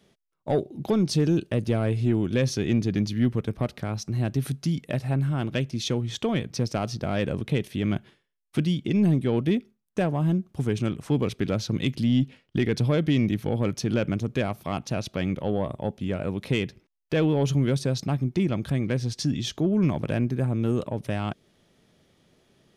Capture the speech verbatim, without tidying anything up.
Og grunden til, at jeg hæver Lasse ind til et interview på den podcasten her, det er fordi, at han har en rigtig sjov historie til at starte sit eget advokatfirma. Fordi inden han gjorde det, der var han professionel fodboldspiller, som ikke lige ligger til højrebenet i forhold til, at man så derfra tager springet over og bliver advokat. Derudover så kommer vi også til at snakke en del omkring Lasses tid i skolen, og hvordan det der har med at være